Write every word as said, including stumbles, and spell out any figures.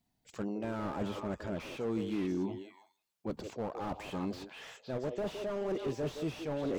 for now, I just want to kind of show you what the four options. Now, what that's showing is that's just showing